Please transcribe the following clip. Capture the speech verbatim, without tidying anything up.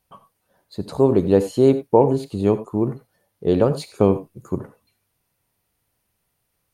Se trouve le glacier Polskiokull et Łączkokull.